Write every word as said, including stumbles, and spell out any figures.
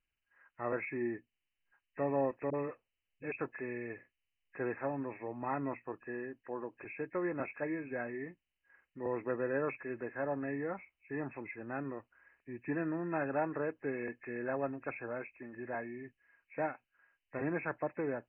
A ver si todo, todo eso que, que dejaron los romanos, porque por lo que sé todavía en las calles de ahí, los bebederos que dejaron ellos siguen funcionando y tienen una gran red de que el agua nunca se va a extinguir ahí. O sea, también esa parte de